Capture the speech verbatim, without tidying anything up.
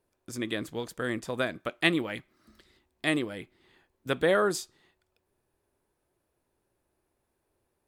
isn't against Wilkes-Barre until then. But anyway, anyway, the Bears,